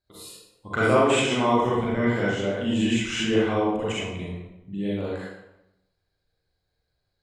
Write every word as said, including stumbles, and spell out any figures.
Okazało się, że ma okropne pęcherze i dziś przyjechał pociągiem. Biedak.